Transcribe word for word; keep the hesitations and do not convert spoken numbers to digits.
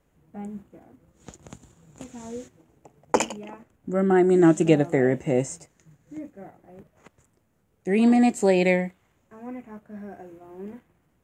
Yeah. Remind me not to get a therapist. You're a girl, right? Three minutes later. I want to talk to her alone.